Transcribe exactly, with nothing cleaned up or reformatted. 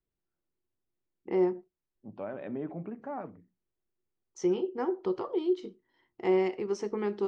É. Então é, é meio complicado. Sim, não, totalmente. É, e você comentou